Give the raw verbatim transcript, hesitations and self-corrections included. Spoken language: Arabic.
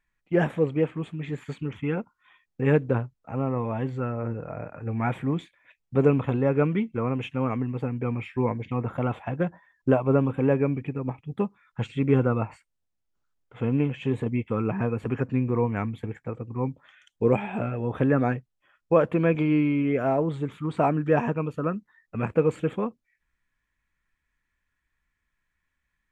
يحفظ بيها فلوسه مش يستثمر فيها. هي الدهب. انا لو عايز أ- لو معايا فلوس، بدل ما اخليها جنبي، لو انا مش ناوي اعمل مثلا بيها مشروع، مش ناوي ادخلها في حاجه، لا بدل ما اخليها جنبي كده محطوطه، هشتري بيها دهب احسن. أنت فاهمني؟ اشتري سبيكه ولا حاجه، سبيكه اتنين جرام يا عم، سبيكه تلاتة جرام، واروح آه، واخليها معايا. وقت ما اجي اعوز الفلوس اعمل بيها حاجه مثلا، محتاج اصرفها.